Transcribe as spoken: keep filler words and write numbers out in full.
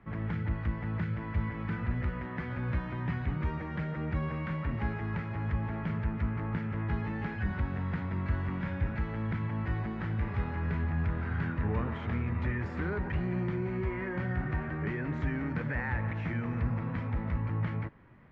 Disappear into the vacuum.